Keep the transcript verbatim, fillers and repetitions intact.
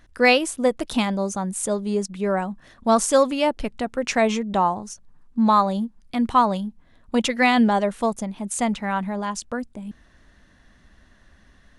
Grace lit the candles on Sylvia's bureau, while Sylvia picked up her treasured dolls, Molly and Polly, which her grandmother Fulton had sent her on her last birthday.